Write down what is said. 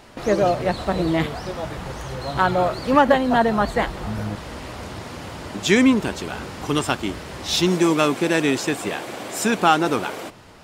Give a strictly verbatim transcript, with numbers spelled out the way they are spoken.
けどやっぱりね、あの未だに慣れません。住民たちはこの先診療が受けられる施設やスーパーなどが